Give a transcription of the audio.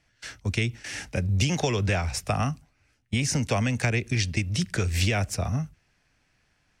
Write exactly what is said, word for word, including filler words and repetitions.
Ok? Dar dincolo de asta, ei sunt oameni care își dedică viața